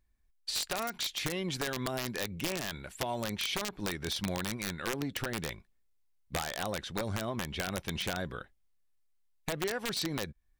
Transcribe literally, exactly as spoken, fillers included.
Stocks changed their mind again, falling sharply this morning in early trading. By Alex Wilhelm and Jonathan Scheiber. Have you ever seen a